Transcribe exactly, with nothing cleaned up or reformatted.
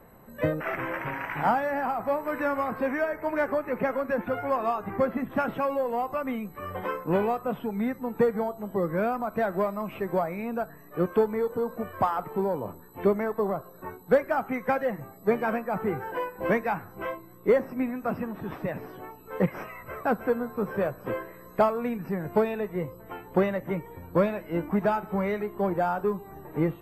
Ah, é, vamos, irmão. Você viu aí como que aconteceu, o que aconteceu com o Loló? Depois vocês precisam achar o Loló pra mim. O Loló tá sumido, não teve ontem no programa, até agora não chegou ainda. Eu tô meio preocupado com o Loló. Tô meio preocupado. Vem cá, filho, cadê? Vem cá, vem cá, filho. Vem cá. Esse menino tá sendo um sucesso. Esse tá sendo um sucesso. Tá lindo, senhor. Põe ele aqui. Põe ele aqui. Põe ele... Cuidado com ele, cuidado. Isso.